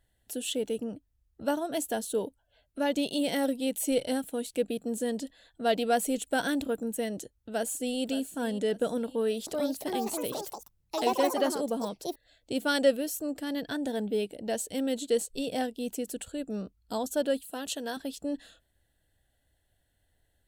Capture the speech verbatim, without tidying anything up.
zu schädigen. Warum ist das so? Weil die I R G C ehrfurchtgebietend sind, weil die Basij beeindruckend sind, was sie, die Feinde, beunruhigt und verängstigt. Erklärte das Oberhaupt. Die Feinde wüssten keinen anderen Weg, das Image des I R G C zu trüben, außer durch falsche Nachrichten